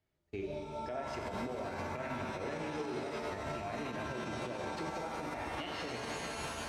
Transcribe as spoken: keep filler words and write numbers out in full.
Thì các bác chỉ có bộ là các bác nhìn tới đây như tôi nói thì nó hơi bị là trung cấp không cả nhé.